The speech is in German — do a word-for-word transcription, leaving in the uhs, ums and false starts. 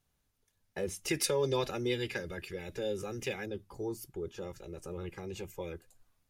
Als Tito Nordamerika überquerte, sandte er eine Grußbotschaft an das amerikanische Volk.